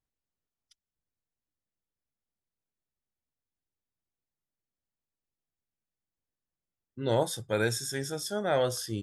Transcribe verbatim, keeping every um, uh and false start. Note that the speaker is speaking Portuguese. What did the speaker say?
Nossa, parece sensacional, assim.